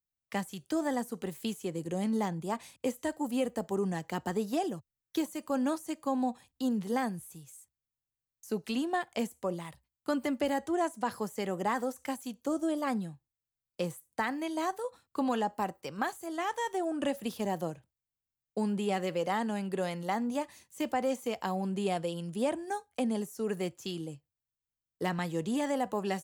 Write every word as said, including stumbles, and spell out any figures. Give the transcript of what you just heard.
Casi toda la superficie de Groenlandia está cubierta por una capa de hielo, que se conoce como Indlandsís. Su clima es polar, con temperaturas bajo cero grados casi todo el año. Es tan helado como la parte más helada de un refrigerador. Un día de verano en Groenlandia se parece a un día de invierno en el sur de Chile. La mayoría de la población